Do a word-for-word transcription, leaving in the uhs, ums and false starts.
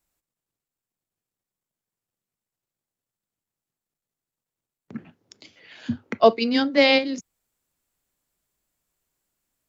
Opinión del